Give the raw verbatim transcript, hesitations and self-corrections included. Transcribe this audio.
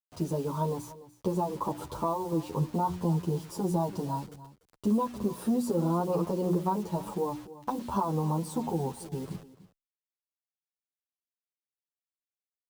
dieser Johannes, der seinen Kopf traurig und nachdenklich zur Seite neigt. Die nackten Füße ragen unter dem Gewand hervor, ein paar Nummern zu groß eben.